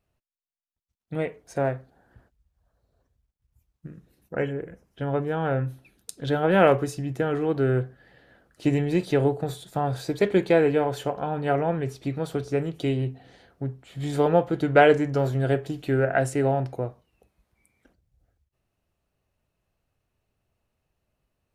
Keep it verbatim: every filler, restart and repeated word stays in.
Oui, c'est vrai. Mm. Ouais, je- j'aimerais bien, euh, j'aimerais bien avoir la possibilité un jour de qu'il y ait des musées qui reconstruisent. Enfin, c'est peut-être le cas d'ailleurs sur un en Irlande, mais typiquement sur le Titanic, qui est- où tu puisses vraiment peut te balader dans une réplique euh, assez grande, quoi.